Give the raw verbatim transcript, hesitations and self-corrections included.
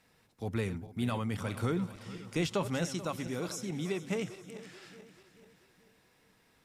Problem. Mein Name ist Michael Köhn. Christoph, merci, darf ich bei euch sein, im I W P?